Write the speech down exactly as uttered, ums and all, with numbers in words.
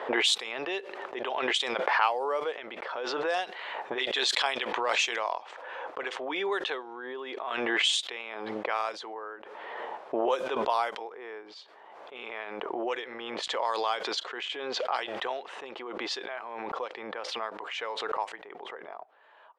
understand it, they don't understand the power of it, and because of that, they just kind of brush it off. But if we were to really understand God's Word, what the Bible is, and what it means to our lives as Christians, I don't think it would be sitting at home and collecting dust on our bookshelves or coffee tables right now.